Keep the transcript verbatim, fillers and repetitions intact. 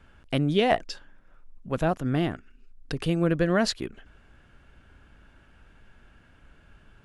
And yet, without the man, the king would have been rescued.